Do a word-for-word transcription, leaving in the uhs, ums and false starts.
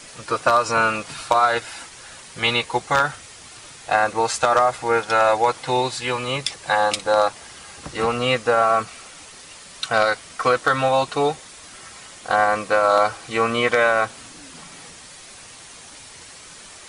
two thousand five Mini Cooper, and we'll start off with uh, what tools you'll need. And uh, you'll need uh, a clip removal tool, and uh, you'll need a